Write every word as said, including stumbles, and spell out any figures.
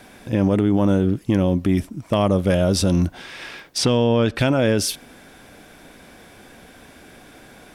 and what do we want to, you know, be thought of as? And so it kind of is